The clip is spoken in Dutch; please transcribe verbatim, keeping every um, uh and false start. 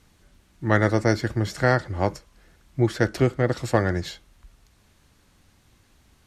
Maar nadat hij zich misdragen had, moest hij terug naar de gevangenis.